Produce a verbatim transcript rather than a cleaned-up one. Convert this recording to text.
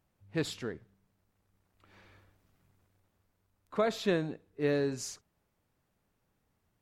history. Question is,